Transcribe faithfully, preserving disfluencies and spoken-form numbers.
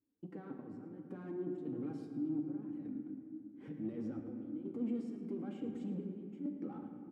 Říká o zametání před vlastním prahem. Nezapomínejte, že jsem ty vaše příběhy četla.